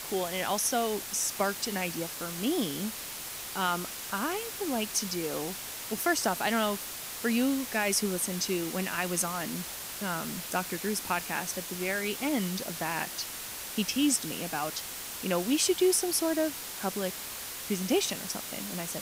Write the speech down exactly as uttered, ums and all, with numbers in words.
cool. And it also sparked an idea for me. Um, I would like to do, well, first off, I don't know, for you guys who listen to when I was on um, Doctor Drew's podcast, at the very end of that, he teased me about, you know, we should do some sort of public presentation or something. And I said,